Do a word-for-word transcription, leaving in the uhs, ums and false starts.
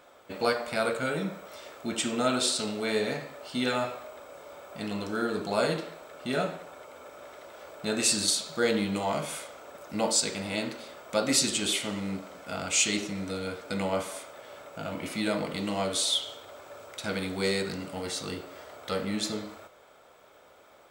Black powder coating, which you'll notice some wear here and on the rear of the blade here. Now this is brand new knife, not second hand, but this is just from uh, sheathing the, the knife. Um, if you don't want your knives to have any wear, then obviously don't use them.